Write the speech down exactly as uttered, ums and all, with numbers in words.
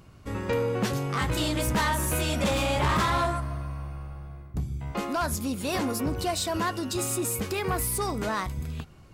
Aqui no espaço sideral. Nós vivemos no que é chamado de sistema solar.